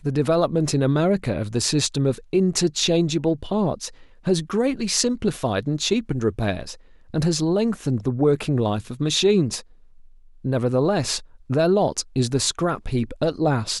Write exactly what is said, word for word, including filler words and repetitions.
The development in America of the system of interchangeable parts has greatly simplified and cheapened repairs and has lengthened the working life of machines. Nevertheless, their lot is the scrap heap at last.